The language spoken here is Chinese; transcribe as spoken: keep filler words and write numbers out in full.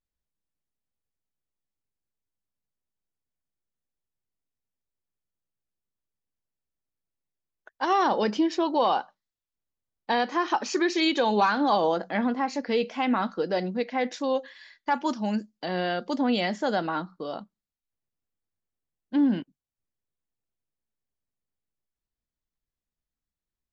啊，我听说过，呃，它好，是不是一种玩偶？然后它是可以开盲盒的，你会开出它不同呃不同颜色的盲盒。嗯